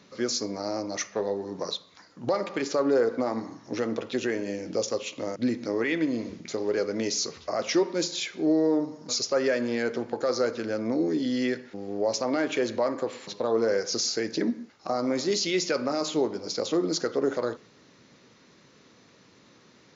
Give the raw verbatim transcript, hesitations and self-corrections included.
соответственно, на нашу правовую базу. Банки представляют нам уже на протяжении достаточно длительного времени, целого ряда месяцев, отчетность о состоянии этого показателя. Ну и основная часть банков справляется с этим. Но здесь есть одна особенность, особенность, которая характеризует